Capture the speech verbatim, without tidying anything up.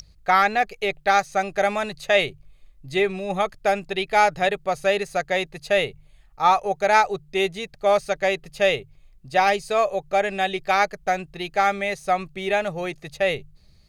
कानक एकटा सङ्क्रमण छै जे मुँहक तन्त्रिका धरि पसरि सकैत छै आ ओकरा उत्तेजित कऽ सकैत छै जाहिसँ ओकर नलिकाक तन्त्रिकामे सम्पीड़न होइत छै।